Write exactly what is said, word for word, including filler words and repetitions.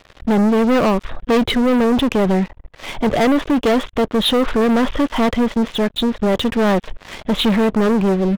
When they were off, they two alone together, and Annesley guessed that the chauffeur must have had his instructions where to drive, as she heard none given.